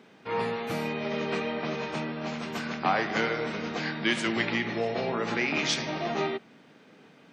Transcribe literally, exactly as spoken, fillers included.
I heard there's a wicked war ablazing